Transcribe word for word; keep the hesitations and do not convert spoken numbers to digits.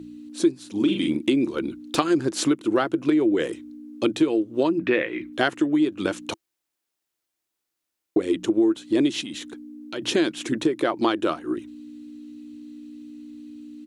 Since leaving England, time had slipped rapidly away, until one day, after we had left way towards Yeniseisk, I chanced to take out my diary.